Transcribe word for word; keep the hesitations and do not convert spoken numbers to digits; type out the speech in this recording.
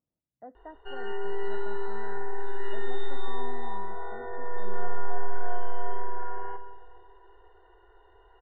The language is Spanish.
Esta fuerza rotacional es la que se denomina fuerza elevadora.